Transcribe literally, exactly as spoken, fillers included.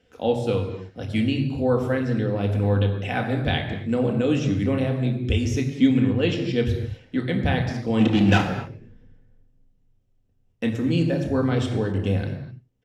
Also, like, you need core friends in your life in order to have impact. If no one knows you, if you don't have any basic human relationships, your impact is going to be nothing. And for me, that's where my story began.